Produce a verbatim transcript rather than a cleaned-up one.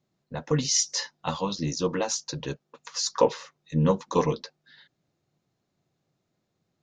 La Polist arrose les oblasts de Pskov et Novgorod.